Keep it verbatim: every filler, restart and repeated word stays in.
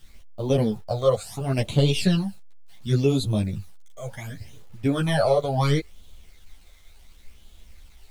a little a little fornication, you lose money. Okay. Doing that all the way